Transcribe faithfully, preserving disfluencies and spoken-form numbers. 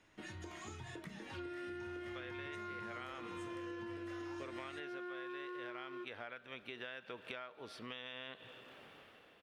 पहले इहराम, कुर्बानी से पहले इहराम की हालत में की जाए तो क्या उसमें